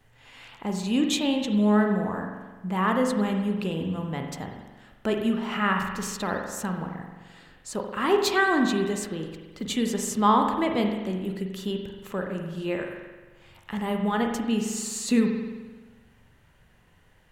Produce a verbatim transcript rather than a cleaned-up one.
As you change more and more, that is when you gain momentum. But you have to start somewhere. So I challenge you this week to choose a small commitment that you could keep for a year. And I want it to be super